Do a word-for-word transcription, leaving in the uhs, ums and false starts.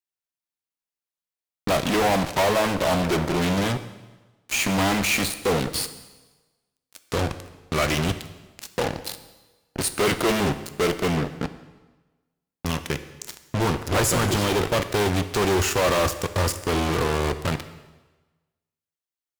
Da, eu am Haaland, am De Bruyne și mai am și Stones. Stones. Larini? Stones. Sper că nu, sper că nu. Ok. Bun, hai să mergem mai departe. Victorie ușoară astfel, astfel uh, pentru